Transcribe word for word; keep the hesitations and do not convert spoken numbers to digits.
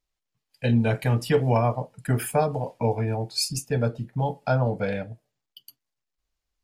Elle n'a qu'un tiroir que Fabre oriente systématiquement à l'envers.